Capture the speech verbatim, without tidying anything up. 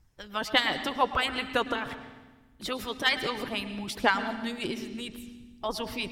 waarschijnlijk toch wel pijnlijk dat daar zoveel tijd overheen moest gaan. Want nu is het niet alsof je